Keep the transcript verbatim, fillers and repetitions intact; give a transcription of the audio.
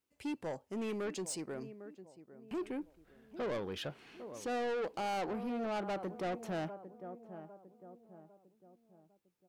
people in the emergency room. Hey, Drew. Hello, Alicia. So uh, we're hearing a lot about the Delta.